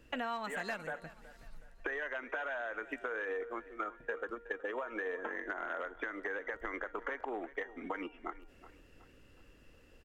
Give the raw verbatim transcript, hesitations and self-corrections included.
No vamos a hablar de esto. Te iba a cantar al osito de, ¿cómo se llama? Una osita de peluche de Taiwán, de, de una versión que, que hace un Catupecu, que es buenísima.